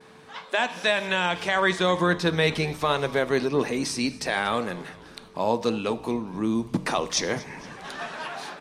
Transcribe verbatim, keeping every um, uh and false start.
That then uh, carries over to making fun of every little hayseed town and all the local rube culture.